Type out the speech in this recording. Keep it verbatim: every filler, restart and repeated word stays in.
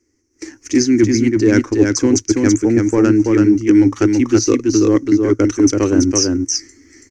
Auf diesem Gebiet der Korruptionsbekämpfung fordern die Demokratiebesorgten Bürger Transparenz.